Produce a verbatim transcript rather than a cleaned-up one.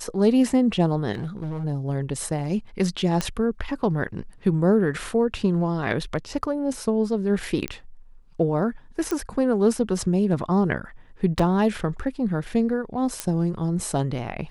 Ladies and gentlemen, Lionel learned to say, is Jasper Pecklemerton, who murdered fourteen wives by tickling the soles of their feet. Or, this is Queen Elizabeth's maid of honor, who died from pricking her finger while sewing on Sunday.